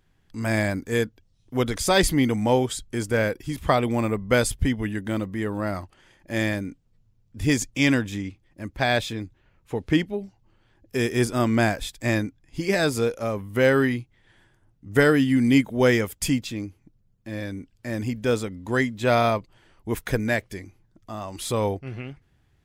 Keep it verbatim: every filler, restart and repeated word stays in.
Man, it what excites me the most is that he's probably one of the best people you're going to be around. And his energy and passion for people is unmatched. And he has a, a very, very unique way of teaching, and and he does a great job with connecting. Um, so mm-hmm.